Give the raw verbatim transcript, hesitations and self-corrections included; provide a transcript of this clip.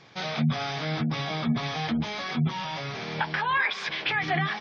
Of course! Here's an